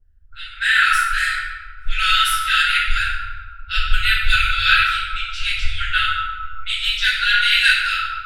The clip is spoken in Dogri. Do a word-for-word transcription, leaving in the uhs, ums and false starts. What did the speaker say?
अपने परिवार गी पिच्छे छोड़ना मिगी चंगा नेईं लगदा।